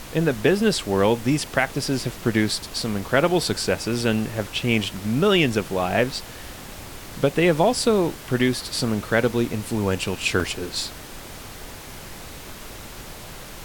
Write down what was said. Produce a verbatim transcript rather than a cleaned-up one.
In the business world, these practices have produced some incredible successes and have changed millions of lives, but they have also produced some incredibly influential churches.